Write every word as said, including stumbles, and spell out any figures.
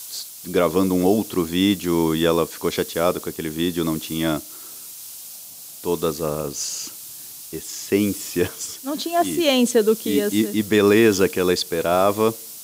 gravando um outro vídeo e ela ficou chateada com aquele vídeo, não tinha todas as essências. Não tinha a e, ciência do que e, ia ser. E beleza que ela esperava.